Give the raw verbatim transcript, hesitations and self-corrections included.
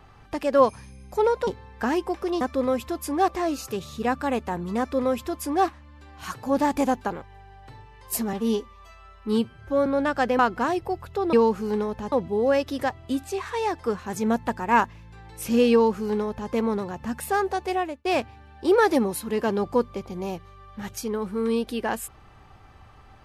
だけどこの時外国に港の一つが対して開かれた港の一つが函館だったの。つまり日本の中では外国との西洋風の貿易がいち早く始まったから、西洋風の建物がたくさん建てられて、今でもそれが残っててね、街の雰囲気が